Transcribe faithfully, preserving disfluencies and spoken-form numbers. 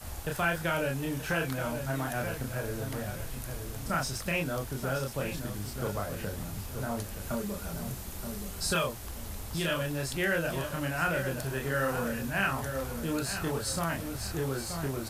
If I've got a new treadmill, I might have a competitive rate. It's not sustained though, because the other place we just go buy a treadmill. Now we, now we both have one. So, you know, in this era that we're coming out of into the era we're in now, it was it was science. It was it was